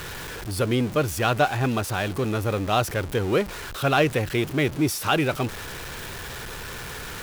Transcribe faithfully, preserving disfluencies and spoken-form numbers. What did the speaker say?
زمین پر زیادہ اہم مسائل کو نظر انداز کرتے ہوئے خلائی تحقیق میں اتنی ساری رقم